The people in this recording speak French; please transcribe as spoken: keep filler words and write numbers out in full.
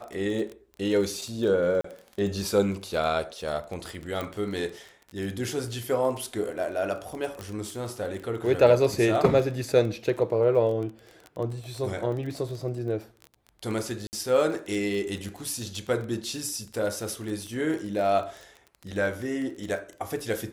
Et il y a aussi euh, Edison qui a, qui a contribué un peu, mais il y a eu deux choses différentes, parce que la, la, la première, je me souviens, c'était à l'école. Oui, tu as raison, c'est ça. Thomas Edison, je check en parallèle en, en, dix-huit cents, ouais. en mille huit cent soixante-dix-neuf. Thomas Edison, et, et du coup, si je dis pas de bêtises, si tu as ça sous les yeux, il a... Il avait, il a, en fait, il a fait